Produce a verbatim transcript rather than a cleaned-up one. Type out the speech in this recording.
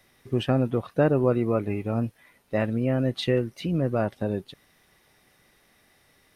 هیرک‌پوشان دختر والیبال ایران در میان چهل تیم برتر جهان